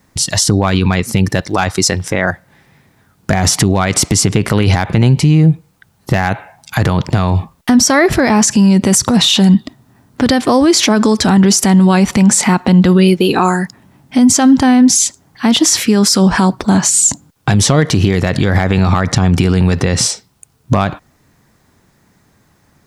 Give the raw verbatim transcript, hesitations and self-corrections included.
as to why you might think that life is unfair. But as to why it's specifically happening to you, that I don't know. I'm sorry for asking you this question, but I've always struggled to understand why things happen the way they are, and sometimes I just feel so helpless. I'm sorry to hear that you're having a hard time dealing with this, but